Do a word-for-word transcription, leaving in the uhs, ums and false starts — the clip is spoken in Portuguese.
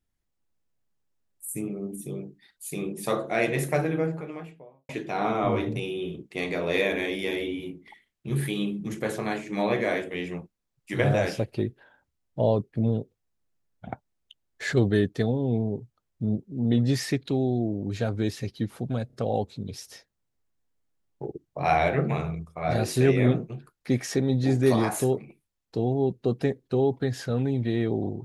Sim, sim, sim. Só que aí nesse caso ele vai ficando mais forte e tal, e Uhum. tem, tem a galera, e aí, enfim, uns personagens mó legais mesmo. De Ah, verdade. saquei. Ó, um, deixa eu ver, tem um. um- Me diz se tu já viu esse aqui, Fullmetal Alchemist. Claro, mano, claro, Já isso seja aí é muito. O um, que que você me diz um dele? Eu clássico. tô, tô, tô, te- tô pensando em ver o